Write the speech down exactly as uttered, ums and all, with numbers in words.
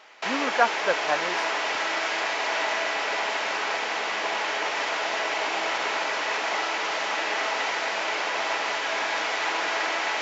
You look after the pennies.